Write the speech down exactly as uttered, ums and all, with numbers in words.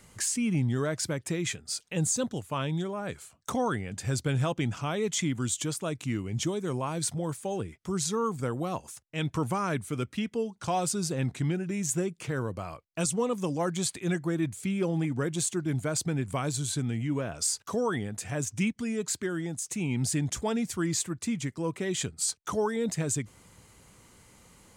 exceeding your expectations, and simplifying your life. Corient has been helping high achievers just like you enjoy their lives more fully, preserve their wealth, and provide for the people, causes, and communities they care about. As one of the largest integrated fee-only registered investment advisors in the U S, Corient has deeply experienced teams in twenty-three strategic locations. Corient has a